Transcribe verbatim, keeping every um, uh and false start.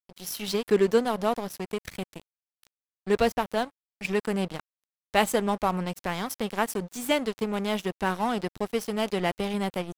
du sujet que le donneur d'ordre souhaitait traiter. Le postpartum, je le connais bien. Pas seulement par mon expérience, mais grâce aux dizaines de témoignages de parents et de professionnels de la périnatalité